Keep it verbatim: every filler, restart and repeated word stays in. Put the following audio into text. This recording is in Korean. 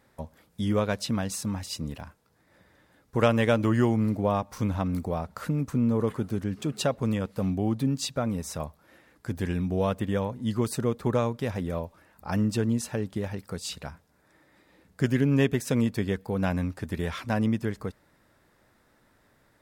이와 같이 말씀하시니라. 보라, 내가 노여움과 분함과 큰 분노로 그들을 쫓아보내었던 모든 지방에서 그들을 모아들여 이곳으로 돌아오게 하여 안전히 살게 할 것이라. 그들은 내 백성이 되겠고 나는 그들의 하나님이 될 것이라.